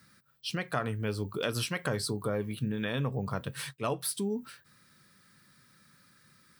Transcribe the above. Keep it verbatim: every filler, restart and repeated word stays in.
Schmeckt gar nicht mehr so, also schmeckt gar nicht so geil, wie ich ihn in Erinnerung hatte. Glaubst du,